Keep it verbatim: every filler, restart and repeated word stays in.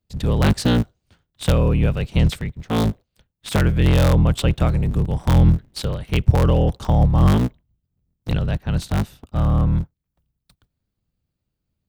to Alexa. So you have like hands-free control. Start a video, much like talking to Google Home. So like, hey Portal, call mom. You know, that kind of stuff. Um,